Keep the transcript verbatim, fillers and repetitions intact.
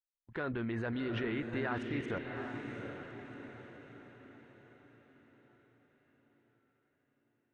Aucun de mes amis et j'ai été assez seul.